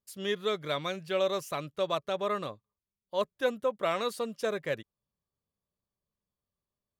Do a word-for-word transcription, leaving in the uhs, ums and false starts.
କାଶ୍ମୀରର ଗ୍ରାମାଞ୍ଚଳର ଶାନ୍ତ ବାତାବରଣ ଅତ୍ୟନ୍ତ ପ୍ରାଣସଞ୍ଚାରକାରୀ।